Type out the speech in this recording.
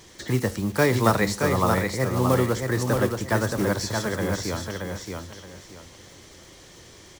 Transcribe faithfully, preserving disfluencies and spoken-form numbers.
Escrita finca és la resta de la resta aquest número després de practicades diverses segregacions.